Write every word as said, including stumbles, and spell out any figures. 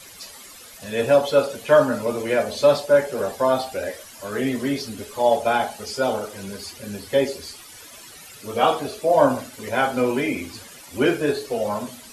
And it helps us determine whether we have a suspect or a prospect or any reason to call back the seller in this in these cases. Without this form, we have no leads. With this form,